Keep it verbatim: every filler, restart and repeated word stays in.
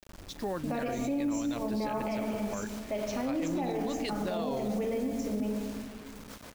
extraordinary, you know, enough to set itself apart. Uh, and when you look at those,